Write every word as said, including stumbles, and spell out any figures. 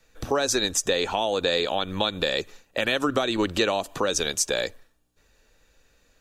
President's Day holiday on Monday, and everybody would get off President's Day.